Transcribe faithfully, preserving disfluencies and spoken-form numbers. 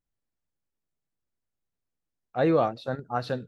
ايوه، عشان عشان